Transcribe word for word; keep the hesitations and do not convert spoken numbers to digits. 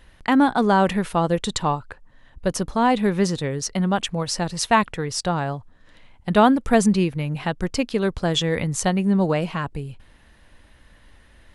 Emma allowed her father to talk, but supplied her visitors in a much more satisfactory style, and on the present evening had particular pleasure in sending them away happy.